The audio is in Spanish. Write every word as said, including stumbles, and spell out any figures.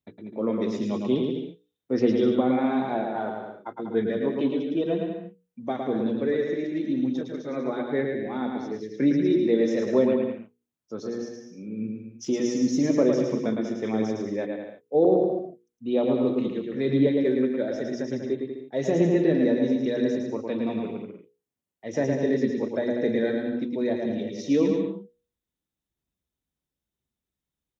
aquí en Colombia, sino que pues ellos van a, a, a pues, vender lo que ellos quieran bajo el nombre de Frisbee y muchas personas van a creer como, ah, pues es Frisbee, debe ser bueno. Entonces, mmm, sí, es, sí me parece importante ese tema de seguridad. O, digamos, lo que yo creería que es lo que va a hacer esa gente, a esa gente en realidad ni siquiera les importa el nombre. A esa gente les importa tener algún tipo de afiliación